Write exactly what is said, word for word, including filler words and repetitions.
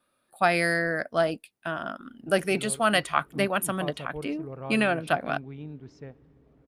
require like um like they just want to talk they want someone to talk to. You know what I'm talking about?